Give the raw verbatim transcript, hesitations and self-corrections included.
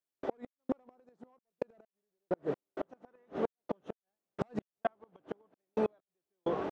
और ये नंबर हमारे देश में और बढ़ते जा रहा है धीरे धीरे करके। अच्छा सर, एक क्वेश्चन है, हाँ जी, आप बच्चों को ट्रेनिंग वगैरह देते हो